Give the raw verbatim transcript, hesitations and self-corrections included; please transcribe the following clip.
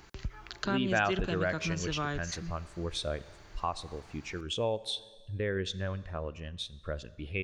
leave out the direction which depends upon foresight of possible future results, and there is no intelligence in present behavior.